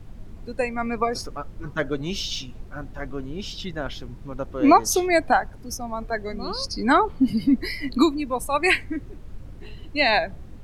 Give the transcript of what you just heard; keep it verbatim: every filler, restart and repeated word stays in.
Tutaj mamy właśnie... Antagoniści, antagoniści naszym, można powiedzieć. No w sumie tak, tu są antagoniści, no. no. Główni bossowie. Nie,